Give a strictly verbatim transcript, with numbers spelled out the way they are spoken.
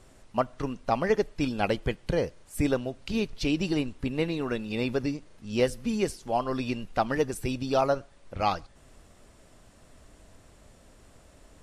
மற்றும் தமிழகத்தில் நடைபெற்ற சில முக்கிய செய்திகளின் பின்னணியுடன் இணைவது எஸ் பி எஸ் வானொலியின் தமிழக செய்தியாளர் ராஜ்.